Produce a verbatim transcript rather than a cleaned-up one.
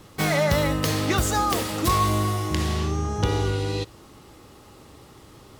You're so cool.